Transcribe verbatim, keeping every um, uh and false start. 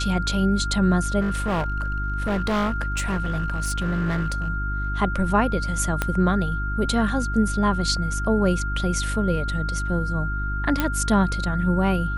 She had changed her muslin frock for a dark travelling costume and mantle, had provided herself with money, which her husband's lavishness always placed fully at her disposal, and had started on her way.